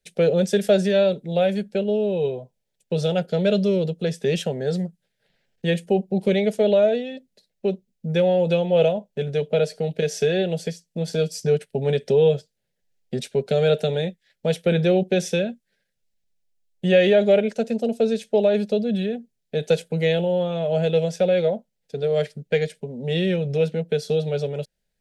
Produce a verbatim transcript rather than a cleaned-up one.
Tipo, antes ele fazia live pelo, tipo, usando a câmera do, do PlayStation mesmo. E aí, tipo, o Coringa foi lá e, tipo, deu uma, deu uma moral. Ele deu, parece que um P C, não sei, se- não sei se deu, tipo, monitor e, tipo, câmera também. Mas, tipo, ele deu o P C. E aí agora ele tá tentando fazer, tipo, live todo dia. Ele tá, tipo, ganhando uma, uma relevância legal. Entendeu? Eu acho que pega, tipo, mil, duas mil pessoas, mais ou menos.